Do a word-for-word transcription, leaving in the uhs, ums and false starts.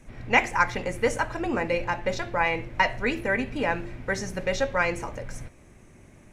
Next action is this upcoming Monday at Bishop Ryan at three thirty p m versus the Bishop Ryan Celtics.